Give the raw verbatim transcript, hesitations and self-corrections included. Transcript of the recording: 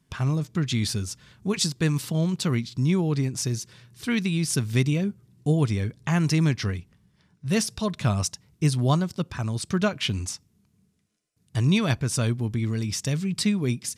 panel of producers, which has been formed to reach new audiences through the use of video, audio, and imagery. This podcast is one of the panel's productions. A new episode will be released every two weeks